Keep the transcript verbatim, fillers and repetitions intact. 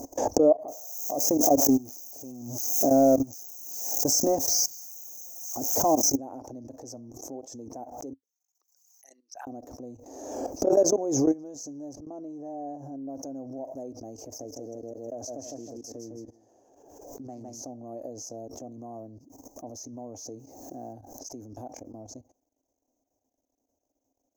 but I think I'd be keen. Um, the Smiths, I can't see that happening because unfortunately that didn't end amicably. But there's always rumours and there's money there, and I don't know what they'd make if they did it, especially the two main songwriters, uh, Johnny Marr and obviously Morrissey, uh, Stephen Patrick Morrissey.